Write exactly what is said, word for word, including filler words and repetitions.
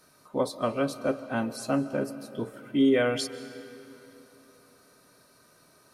He was arrested and sentenced to three years.